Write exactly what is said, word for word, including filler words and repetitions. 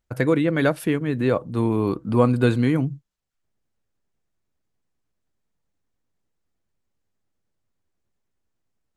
Categoria melhor filme de- do, do ano de dois mil e um.